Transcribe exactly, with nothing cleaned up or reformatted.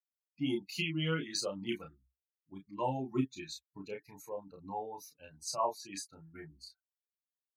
The interior is uneven, with low ridges projecting from the north and southeastern rims.